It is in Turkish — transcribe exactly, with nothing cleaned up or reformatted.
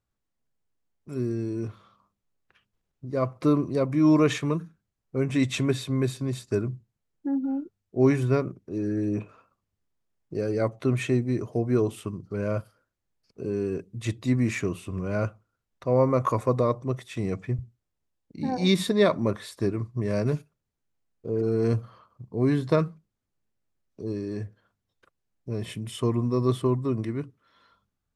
Ee, Yaptığım ya bir uğraşımın önce içime sinmesini isterim. Hı hı. O yüzden e, ya yaptığım şey bir hobi olsun veya e, ciddi bir iş olsun veya tamamen kafa dağıtmak için yapayım. İ- Evet. İyisini yapmak isterim yani. Ee, O yüzden e, yani şimdi sorunda da sorduğun gibi.